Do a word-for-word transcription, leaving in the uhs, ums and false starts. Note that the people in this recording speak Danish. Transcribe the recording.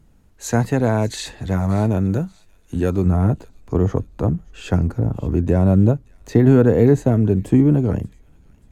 Satyaraj Ramananda, Yadunat, Purushottam, Shankara og Vidyananda tilhørte alle sammen den tyvende gren.